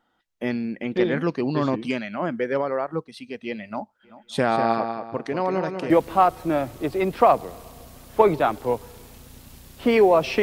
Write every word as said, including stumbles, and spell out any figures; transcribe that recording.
en, en querer sí, lo que uno sí, no sí. tiene, ¿no? En vez de valorar lo que sí que tiene, ¿no? O sea, ¿por qué no valoras que your partner is in trouble? For example, he or she